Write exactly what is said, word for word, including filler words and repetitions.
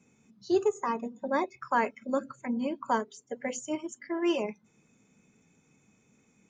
He decided to let Clark look for new clubs to pursue his career.